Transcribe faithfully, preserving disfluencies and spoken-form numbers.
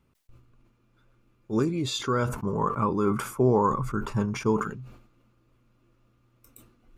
Lady Strathmore outlived four of her ten children.